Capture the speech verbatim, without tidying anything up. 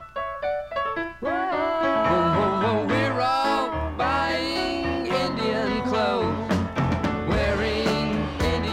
Whoa, we're all buying Indian clothes.